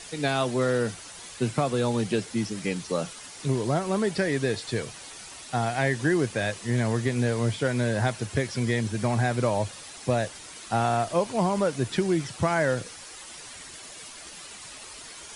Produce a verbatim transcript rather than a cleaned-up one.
now we're there's probably only just decent games left. Ooh, let, let me tell you this too. Uh, I agree with that. You know, we're getting to, we're starting to have to pick some games that don't have it all. But uh, Oklahoma, the two weeks prior,